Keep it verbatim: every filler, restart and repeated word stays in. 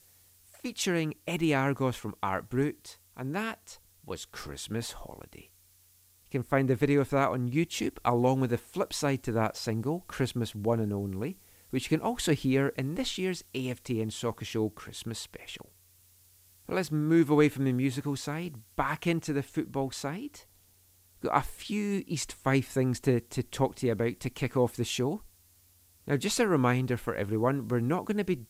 featuring Eddie Argos from Art Brut, and that was Christmas Holiday. You can find the video for that on YouTube, along with the flip side to that single, Christmas One and Only, which you can also hear in this year's A F T N Soccer Show Christmas Special. But let's move away from the musical side, back into the football side. Got a few East Fife things to, to talk to you about to kick off the show. Now, just a reminder for everyone, we're not going to be